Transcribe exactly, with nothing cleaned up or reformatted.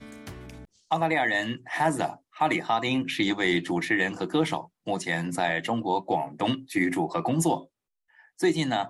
澳大利亚人 Hazza 哈里哈丁是一位主持人和歌手，目前在中国广东居住和工作。最近呢，